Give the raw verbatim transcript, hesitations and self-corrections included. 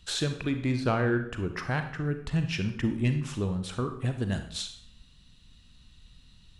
simply desired to attract her attention to influence her evidence.